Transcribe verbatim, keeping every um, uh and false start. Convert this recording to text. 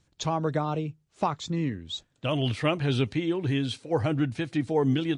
Tom Rigotti, Fox News. Donald Trump has appealed his four hundred fifty-four million